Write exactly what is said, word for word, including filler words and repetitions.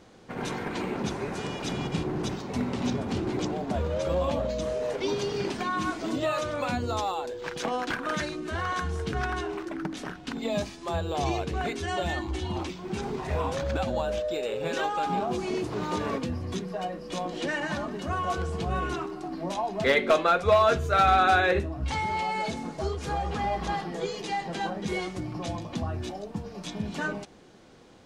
Oh my God! Yes, my Lord. Of my master. Yes, my Lord. Hit them. That one's skinny. Head up on it. Okay, come on, outside.